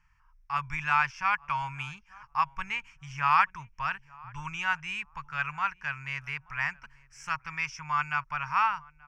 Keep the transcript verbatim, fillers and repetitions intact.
अभिलाषा Tommy अपने yacht उप्पर दुनिया दी पकरम करने दे परैंत्त सतमें शमाना पर हा।